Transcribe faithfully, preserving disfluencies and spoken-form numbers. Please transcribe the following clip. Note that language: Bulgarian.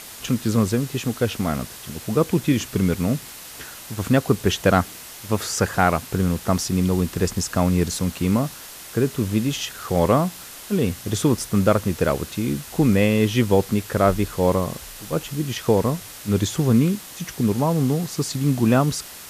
от извънземните и ще му кажеш майната ти. Но когато отидеш, примерно, в някоя пещера, в Сахара, примерно, там са едни много интересни скални рисунки има, където видиш хора, нали, рисуват стандартните работи, коне, животни, крави, хора. Обаче видиш хора, нарисувани всичко нормално, но с един голям